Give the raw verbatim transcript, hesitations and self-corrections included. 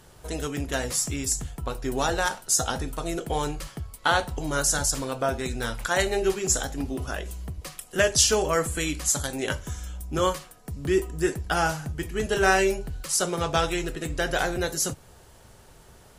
Ating gawin guys is pagtiwala sa ating Panginoon at umasa sa mga bagay na kaya niyang gawin sa ating buhay. Let's show our faith sa Kanya. No? Be, the, uh, between the line sa mga bagay na pinagdadaanan natin sa